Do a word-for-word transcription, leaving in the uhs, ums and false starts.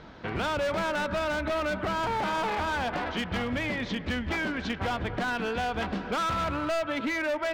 Lordy, well, I thought I'm gonna cry. She do me, she do you, she got the kind of loving Lord, I love to hear her when